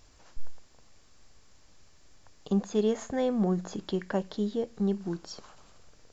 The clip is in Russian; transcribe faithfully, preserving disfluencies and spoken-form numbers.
интересные мультики какие нибудь